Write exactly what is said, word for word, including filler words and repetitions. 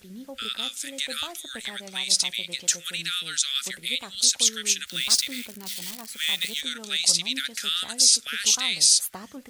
primi obligațiile de bază pe care le are față de cetățenii săi, potrivit articolului Impactul internațional asupra drepturilor economice, sociale și culturale. Statul